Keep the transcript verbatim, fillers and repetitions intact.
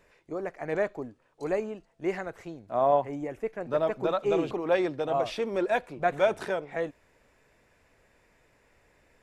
يقول لك انا باكل قليل ليه انا تخين؟ اه هي الفكره انت بتاكل ايه؟ ده انا مش باكل قليل، ده انا آه. بشم الاكل بدخن. حلو.